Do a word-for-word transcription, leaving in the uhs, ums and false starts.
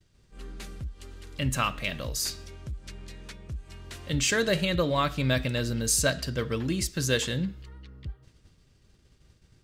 and top handles. Ensure the handle locking mechanism is set to the release position